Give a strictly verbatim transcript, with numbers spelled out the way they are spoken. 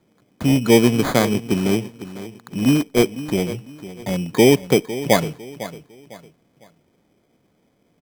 P. Govindasamy Pillai, Lee Ek Kian, and Goh Teck Phuan.